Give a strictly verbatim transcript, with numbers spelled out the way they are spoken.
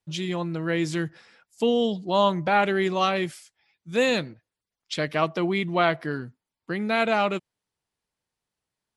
on the Razr, full long battery life. Then check out the Weed Whacker. Bring that out of